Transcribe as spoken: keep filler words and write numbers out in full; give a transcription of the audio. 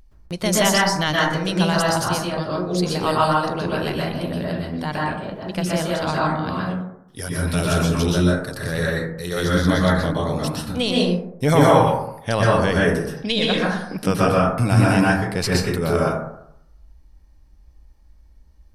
Miten sä näet, että minkälaiset asiat on uusille alalle tuleville henkilöille tärkeitä? Mikä siellä on arvomaailma? Ja ihan täysin sellaisille, ketkä ei, ei ole esimerkiksi kaikkein pakollista. Niin. Joo, helppo heitit. Niin. Tota, lähinnä ehkä keskittyä